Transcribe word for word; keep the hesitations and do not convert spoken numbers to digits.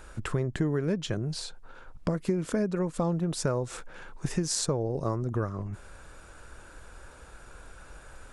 between two religions, Barkilphedro found himself with his soul on the ground.